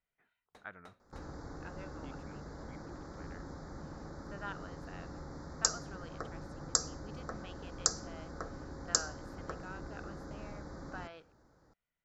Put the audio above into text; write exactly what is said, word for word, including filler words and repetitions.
I don't know. Oh, there's a you can, you can look later. So that was um, that was really interesting to see. We didn't make it into the synagogue that was there, but